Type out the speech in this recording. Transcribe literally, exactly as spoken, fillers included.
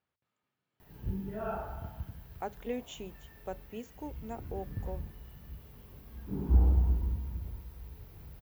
отключить подписку на окко